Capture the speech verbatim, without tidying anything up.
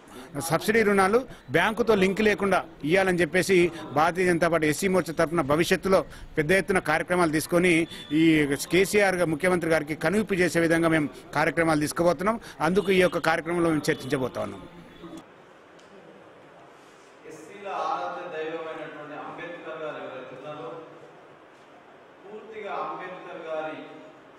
Subsidy రుణాలు బ్యాంకుతో link లేకుండా ఇవ్వాలని చెప్పేసి భారతీయ జనతా పార్టీ ఎస్సీ మోర్చా తరఫున భవిష్యత్తులో పెద్ద ఎత్తున కార్యక్రమాలు తీసుకొని ఈ కేసీఆర్ ముఖ్యమంత్రి గారికి కనువిప్పు చేసే విధంగా మేము కార్యక్రమాలు తీసుకుపోతున్నాం. అందుకు ఈ యొక్క కార్యక్రమంలో మేము చర్చించబోతా ఉన్నాం. పూర్తిగా అంబేద్కర్ గారి